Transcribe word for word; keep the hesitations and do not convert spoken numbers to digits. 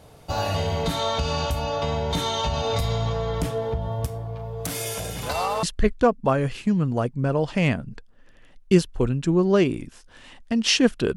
Is picked up by a human-like metal hand, is put into a lathe, and shifted